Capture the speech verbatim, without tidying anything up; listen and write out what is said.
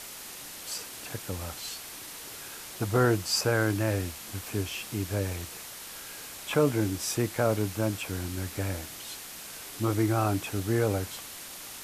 tickle us. The birds serenade, the fish evade. Children seek out adventure in their games, moving on to real exploration.